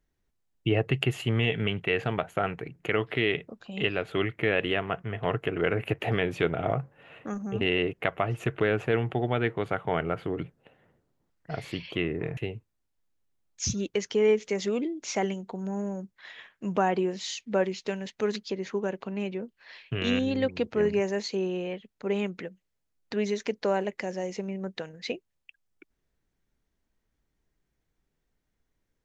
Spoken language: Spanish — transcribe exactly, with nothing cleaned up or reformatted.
Fíjate que sí me, me interesan bastante. Creo que Ok. el azul quedaría ma- mejor que el verde que te mencionaba. Ujú. Eh, capaz y se puede hacer un poco más de cosas con el azul. Así que sí. Sí, es que de este azul salen como varios, varios tonos por si quieres jugar con ello. Y lo Mm, que entiendo. podrías hacer, por ejemplo, tú dices que toda la casa de ese mismo tono, ¿sí?